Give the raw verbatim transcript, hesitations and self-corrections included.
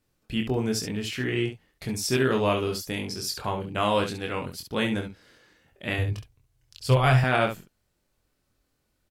people in this industry consider a lot of those things as common knowledge and they don't explain them. And so I have